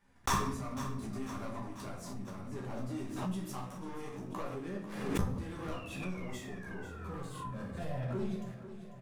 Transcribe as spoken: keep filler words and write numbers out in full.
더 이상 경쟁이 나가고 있지 않습니다. 이제 단지 삼십사 퍼센트의 국가들의 경제력을 합치면 오십오 퍼센트. 그렇죠. 네. 네.